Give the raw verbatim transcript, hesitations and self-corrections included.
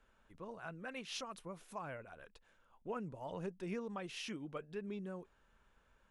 people, and many shots were fired at it. One ball hit the heel of my shoe but did me no